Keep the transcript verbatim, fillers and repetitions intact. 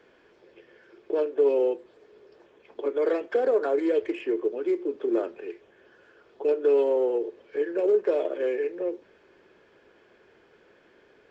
Cuando, cuando arrancaron había, qué sé yo, como diez postulantes. Cuando en una vuelta, eh, no,